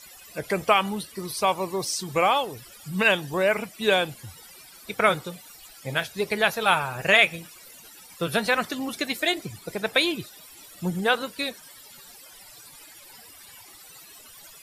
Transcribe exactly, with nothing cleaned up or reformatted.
a cantar a música do Salvador Sobral, mano, é arrepiante. E pronto, e nós podia calhar, sei lá, reggae. Todos os anos era um estilo de música diferente, para cada país. Muito melhor do que